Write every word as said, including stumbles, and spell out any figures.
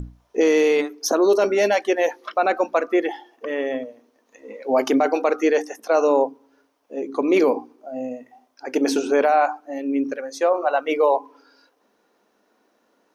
Eh, saludo también a quienes van a compartir, eh, eh, o a quien va a compartir este estrado eh, conmigo, eh, a quien me sucederá en mi intervención, al amigo